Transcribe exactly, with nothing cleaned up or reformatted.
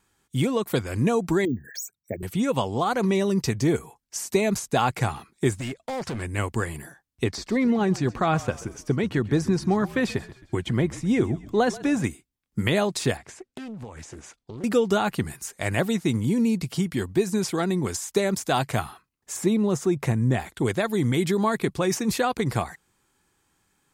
You look for the no-brainers. And if you have a lot of mailing to do, Stamps dot com is the ultimate no-brainer. It streamlines your processes to make your business more efficient, which makes you less busy. Mail checks, invoices, legal documents, and everything you need to keep your business running with Stamps dot com. Seamlessly connect with every major marketplace and shopping cart.